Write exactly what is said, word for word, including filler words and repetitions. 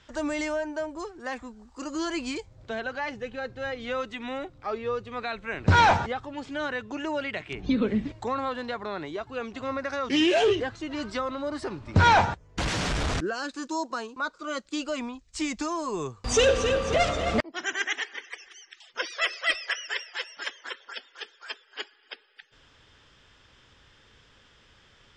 तो मिलिबन तुमको लास्ट कुकुर को धरिकी। तो हेलो गाइस देखियो तो ये होची मु आ ये होची मो गर्लफ्रेंड याको मु स्नेह रे गुल्लू बोली डाके कोन भाउजंदी आपण माने याको एमती कोन में देखा जाउची एक्चुअली जन्म रु समती लास्ट तो पाई मात्र एतकी कहिमी छी तू छी छी छी